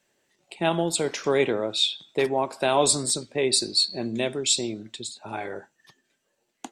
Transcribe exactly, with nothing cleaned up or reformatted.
Camels are traitorous; they walk thousands of paces and never seem to tire.